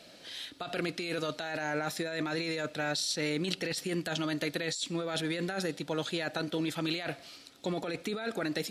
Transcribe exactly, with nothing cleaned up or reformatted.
Va a permitir dotar a la ciudad de Madrid de otras eh, mil trescientas noventa y tres nuevas viviendas de tipología tanto unifamiliar como colectiva, el cuarenta y cinco